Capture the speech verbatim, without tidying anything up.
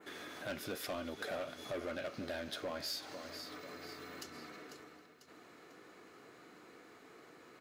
and for the final cut I run it up and down twice.